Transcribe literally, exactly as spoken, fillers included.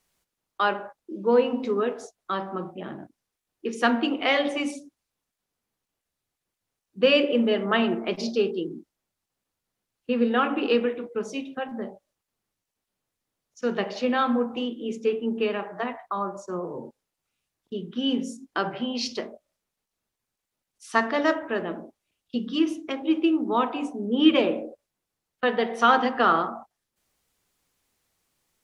are going towards Atmajnana. If something else is there in their mind agitating, he will not be able to proceed further. So Dakshinamurti is taking care of that also. He gives Abhishta, Sakala Pradam. He gives everything what is needed for that sadhaka